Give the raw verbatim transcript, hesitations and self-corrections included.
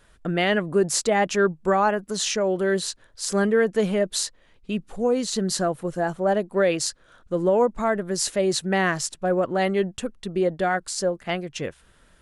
A man of good stature, broad at the shoulders, slender at the hips, he poised himself with athletic grace, the lower part of his face masked by what Lanyard took to be a dark silk handkerchief.